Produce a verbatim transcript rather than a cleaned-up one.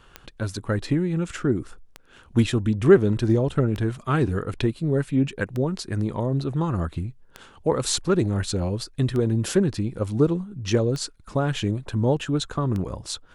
as the criterion of truth, we shall be driven to the alternative either of taking refuge at once in the arms of monarchy, or of splitting ourselves into an infinity of little, jealous, clashing, tumultuous commonwealths,